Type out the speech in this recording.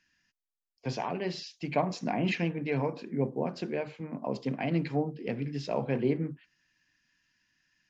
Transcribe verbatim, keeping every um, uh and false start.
das alles, die ganzen Einschränkungen, die er hat, über Bord zu werfen, aus dem einen Grund, er will das auch erleben.